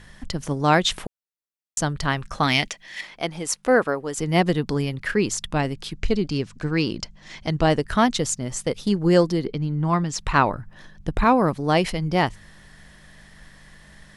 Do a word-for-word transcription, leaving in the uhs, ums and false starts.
of the large sometime client, and his fervor was inevitably increased by the cupidity of greed and by the consciousness that he wielded an enormous power, the power of life and death.